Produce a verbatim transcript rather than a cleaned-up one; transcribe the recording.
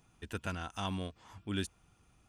Ito tana amo ulis